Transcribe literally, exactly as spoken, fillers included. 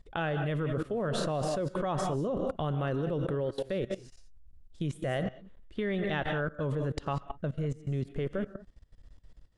I never before saw so cross a look on my little girl's face," he said, peering at her over the top of his newspaper.